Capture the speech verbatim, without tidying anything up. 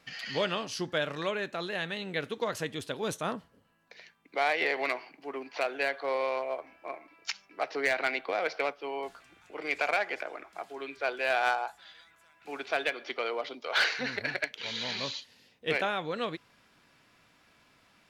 Bueno, Superlore taldea hemen gertukoak zaituztegu, ezta? Bai, e, bueno, buruntzaldeako oh, batzuk garranikoa, beste batzuk urnitarrak, eta, bueno, buruntzaldea, buruntzaldean utziko dugu asuntoa. Mm-hmm. Ondo, ondo. Eta, bueno...